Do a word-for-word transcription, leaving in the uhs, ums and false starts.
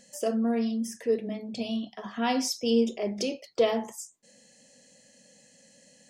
submarines could maintain a high speed at deep depths.